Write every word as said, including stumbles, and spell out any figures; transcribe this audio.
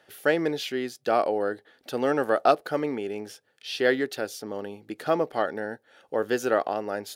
frame ministries dot org to learn of our upcoming meetings, share your testimony, become a partner, or visit our online store.